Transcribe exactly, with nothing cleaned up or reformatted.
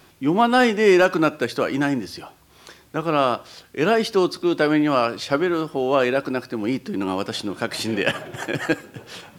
読まないで偉くなった人はいないんですよ。だから偉い人を作るためには喋る方は偉くなくてもいいというのが私の確信で